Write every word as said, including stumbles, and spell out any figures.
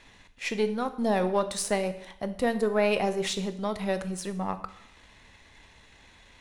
She did not know what to say, and turned away as if she had not heard his remark.